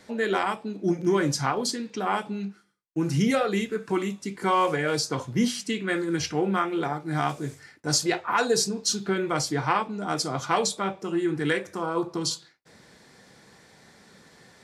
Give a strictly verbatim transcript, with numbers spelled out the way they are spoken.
laden und nur ins Haus entladen. Und hier, liebe Politiker, wäre es doch wichtig, wenn wir eine Strommangellage haben, dass wir alles nutzen können, was wir haben, also auch Hausbatterie und Elektroautos.